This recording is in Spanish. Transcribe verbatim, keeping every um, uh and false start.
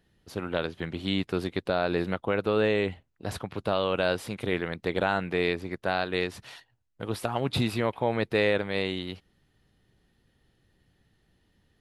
celulares bien viejitos y qué tales. Me acuerdo de las computadoras increíblemente grandes y qué tales. Me gustaba muchísimo cómo meterme y